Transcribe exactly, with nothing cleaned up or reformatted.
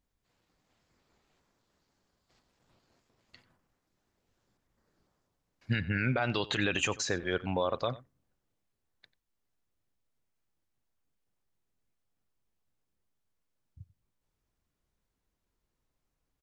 Hı hı, ben de o türleri çok seviyorum bu arada.